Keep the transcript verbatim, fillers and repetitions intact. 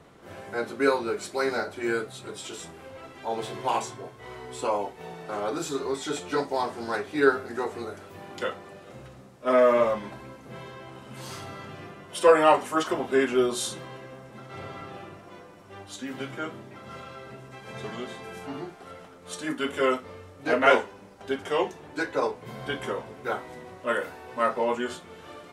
And to be able to explain that to you, it's, it's just almost impossible. So uh, this is, let's just jump on from right here and go from there. Okay. Um, starting off the first couple pages, Steve Ditka. Is that what it is? Mm-hmm. Steve Ditka. Ditko. Ditko? Ditko. Ditko. Yeah. Okay. My apologies.